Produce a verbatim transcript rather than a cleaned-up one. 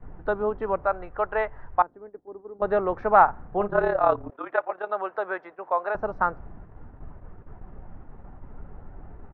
मुलतवी होची बर्तमान निकट रे पाँच मिनिट पूर्व मध्ये लोकसभा पुन थरे दुईटा पर्यंत मुलतवी होची जो कांग्रेस रो